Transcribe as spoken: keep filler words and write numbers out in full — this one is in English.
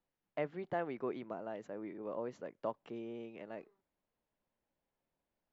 every time we go eat mala is like we were always like talking and like